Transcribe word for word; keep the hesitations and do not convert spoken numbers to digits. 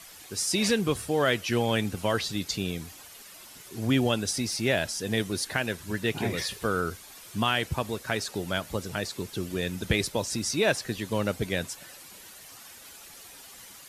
The season before I joined the varsity team, we won the C C S, and it was kind of ridiculous nice. for my public high school, Mount Pleasant High School, to win the baseball C C S because you're going up against